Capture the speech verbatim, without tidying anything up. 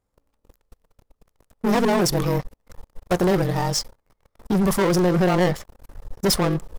We haven't always been here, but the neighborhood has, even before it was a neighborhood on Earth. This one